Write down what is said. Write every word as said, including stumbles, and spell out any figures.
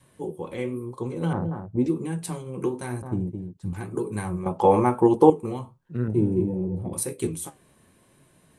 Bộ của em có nghĩa là ví dụ nhá, trong Dota thì chẳng hạn đội nào mà có macro tốt, đúng không? Thì Ừm. họ sẽ kiểm soát